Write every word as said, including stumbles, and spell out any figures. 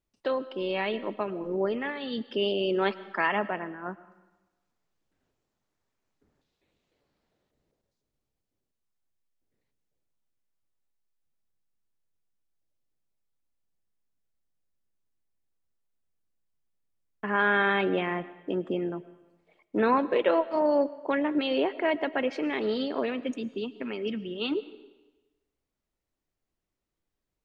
Visto que hay ropa muy buena y que no es cara para nada. Ah, ya entiendo. No, pero con las medidas que te aparecen ahí, obviamente te tienes que medir bien.